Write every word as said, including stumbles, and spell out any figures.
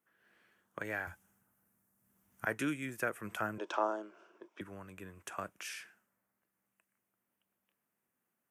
But yeah, I do use that from time to time if people want to get in touch.